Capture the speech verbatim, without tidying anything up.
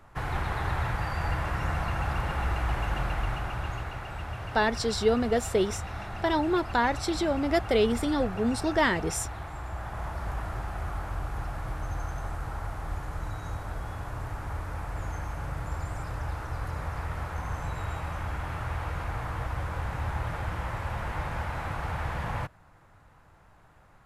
Partes de ômega seis para uma parte de ômega três em alguns lugares.